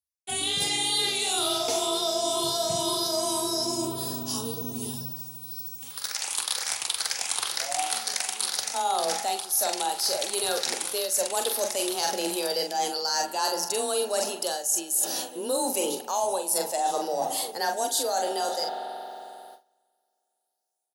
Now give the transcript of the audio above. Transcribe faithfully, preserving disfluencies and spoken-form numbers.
Thank you so much. You know, there's a wonderful thing happening here at Atlanta Live. God is doing what he does. He's moving always and forevermore. And I want you all to know that